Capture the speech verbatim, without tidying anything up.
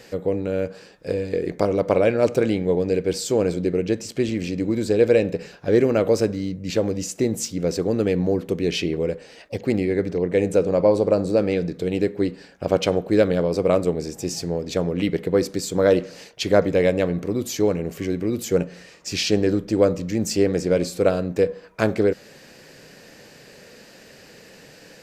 con eh, parla, parlare in un'altra lingua con delle persone su dei progetti specifici di cui tu sei referente, avere una cosa di, diciamo, distensiva, secondo me è molto piacevole. E quindi, ho capito, ho organizzato una pausa pranzo da me, ho detto venite qui, la facciamo qui da me, la pausa pranzo, come se stessimo, diciamo, lì, perché poi spesso magari ci capita che andiamo in produzione, in ufficio di produzione, si scende tutti quanti giù insieme, si va al ristorante, anche per...